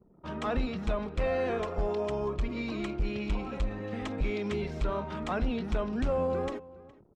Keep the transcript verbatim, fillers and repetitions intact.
I need some L O V E. Give me some, I need some love.